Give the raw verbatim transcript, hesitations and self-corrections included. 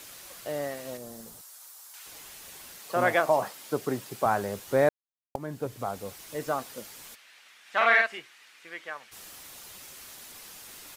Eh... Ciao ragazzi. Host principale per il momento sbago. Esatto. Ciao ragazzi, ci vediamo.